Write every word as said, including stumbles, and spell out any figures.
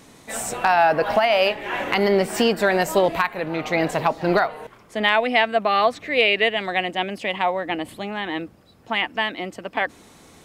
Uh, the clay, and then the seeds are in this little packet of nutrients that help them grow. So now we have the balls created, and we're going to demonstrate how we're going to sling them and plant them into the park.